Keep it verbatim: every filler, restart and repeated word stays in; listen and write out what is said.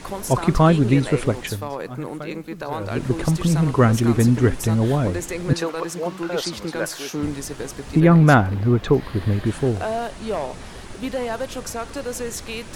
Occupied with these reflections, und irgendwie dauernd altruistisch sein, gradually been drifting away. Und ich denke mir, das sind Kulturgeschichten ganz schön, diese Perspektive. The young man who had talked with me before. Äh, ja, wie der Herbert schon gesagt hat, also es geht